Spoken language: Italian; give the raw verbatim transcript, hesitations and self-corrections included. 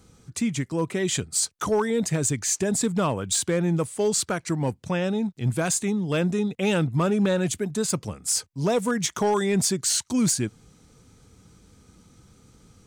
Strategic locations. Corient has extensive knowledge spanning the full spectrum of planning, investing, lending, and money management disciplines. Leverage Corient's exclusive